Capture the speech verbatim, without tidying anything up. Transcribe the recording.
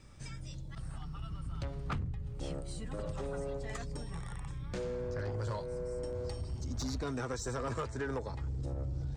じゃあ行きましょう。いちじかんで果たして魚が釣れるのか。